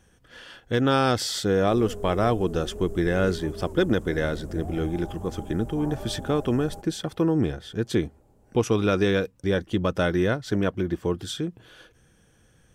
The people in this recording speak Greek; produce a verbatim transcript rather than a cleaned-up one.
Ένας ε, άλλος παράγοντας που επηρεάζει, θα πρέπει να επηρεάζει την επιλογή ηλεκτρικού αυτοκινήτου είναι φυσικά ο τομέας της αυτονομίας, έτσι. Πόσο δηλαδή διαρκεί η μπαταρία σε μια πλήρη φόρτιση